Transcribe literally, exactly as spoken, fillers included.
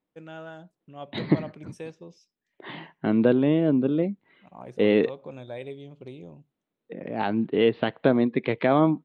nada, no apto para princesos. Ándale, ándale. Ay, sobre eh, todo con el aire bien frío. Eh, exactamente, que acaban